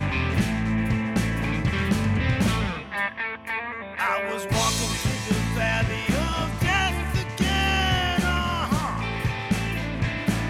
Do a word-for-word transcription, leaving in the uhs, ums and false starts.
was walking through the valley of death again, uh-huh.